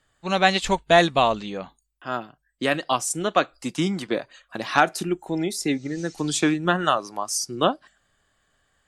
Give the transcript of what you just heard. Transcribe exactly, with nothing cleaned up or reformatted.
buna bence çok bel bağlıyor. Ha. Yani aslında bak dediğin gibi hani her türlü konuyu sevgilinle konuşabilmen lazım aslında.